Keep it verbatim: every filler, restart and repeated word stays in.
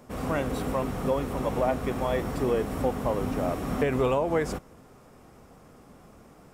Prints from going from a black and white to a full color job? It will always